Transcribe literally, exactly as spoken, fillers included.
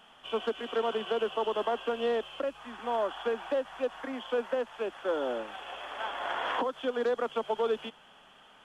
što se priprema da izvede slobodno bacanje, precizno šezdeset tri šezdeset. Hoće li Rebrača pogoditi?